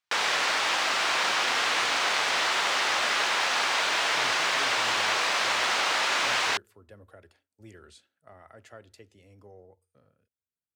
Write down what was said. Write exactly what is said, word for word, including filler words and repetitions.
For Democratic leaders. Uh, I tried to take the angle uh,